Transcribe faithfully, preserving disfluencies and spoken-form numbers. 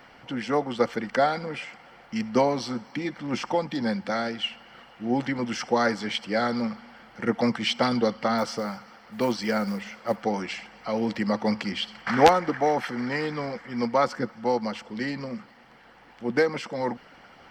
dos Jogos Africanos e doze títulos continentais, o último dos quais este ano, reconquistando a taça doze anos após a última conquista. No handebol feminino e no basquetebol masculino, podemos com orgulho